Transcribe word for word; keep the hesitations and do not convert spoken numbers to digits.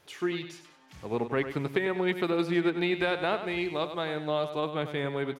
treat, a little break from the family for those of you that need that. Not me. Love my in-laws, love my family, but